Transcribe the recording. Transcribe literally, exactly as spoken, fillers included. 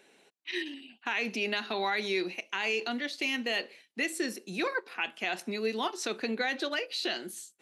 Hi, Dina. How are you? Hey, I understand that this is your podcast, Newly Launched, so congratulations.